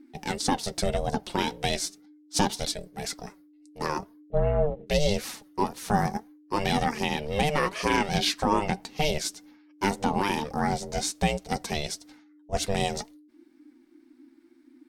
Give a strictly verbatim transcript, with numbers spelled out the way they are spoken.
and substitute it with a plant-based substitute, basically. Now, beef, for, on the other hand, may not have as strong a taste as the lamb, or as distinct a taste, which means